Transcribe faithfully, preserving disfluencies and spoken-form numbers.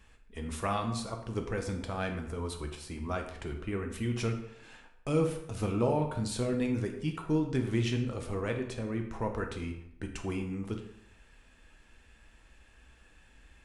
In France, up to the present time, and those which seem likely to appear in future, of the law concerning the equal division of hereditary property between the